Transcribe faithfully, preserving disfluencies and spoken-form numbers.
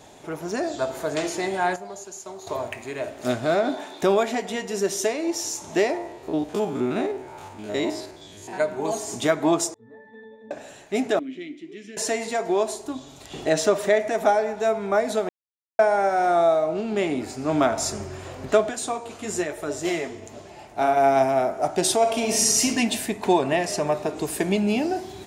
Pra fazer? Dá pra fazer em cem reais numa sessão só, direto. Uhum. Então hoje é dia dezesseis de outubro, né? Não. É isso? De agosto. De agosto. Então, gente, dezesseis de agosto, essa oferta é válida mais ou menos para um mês, no máximo. Então, o pessoal que quiser fazer, a, a pessoa que se identificou, né, essa é uma tatu feminina,